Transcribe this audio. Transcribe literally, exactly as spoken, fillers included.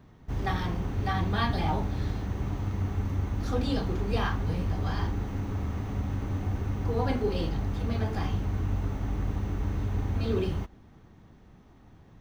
นานนานมากแล้วเขาดีกับกูทุกอย่างเลยแต่ว่ากูว่าเป็นกูเองอะที่ไม่มั่นใจไม่รู้ดิ